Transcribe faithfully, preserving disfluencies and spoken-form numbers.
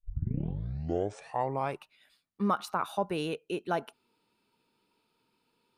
love how like much that hobby, it like